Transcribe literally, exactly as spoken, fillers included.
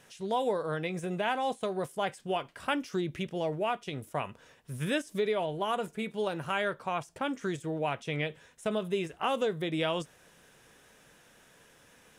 lower earnings, and that also reflects what country people are watching from. This video, a lot of people in higher cost countries were watching it. Some of these other videos,